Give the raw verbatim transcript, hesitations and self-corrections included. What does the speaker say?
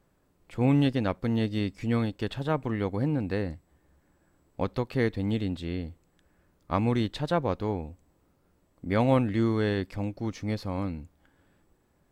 좋은 얘기 나쁜 얘기 균형 있게 찾아보려고 했는데 어떻게 된 일인지 아무리 찾아봐도 명언류의 경구 중에선